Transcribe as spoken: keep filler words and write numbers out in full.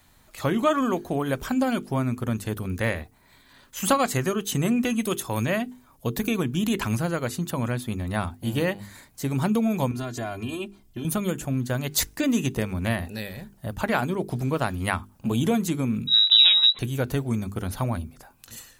결과를 놓고 원래 판단을 구하는 그런 제도인데 수사가 제대로 진행되기도 전에 어떻게 이걸 미리 당사자가 신청을 할 수 있느냐. 이게 음. 지금 한동훈 검사장이 윤석열 총장의 측근이기 때문에 네. 팔이 안으로 굽은 것 아니냐. 뭐 이런 지금 대기가 되고 있는 그런 상황입니다.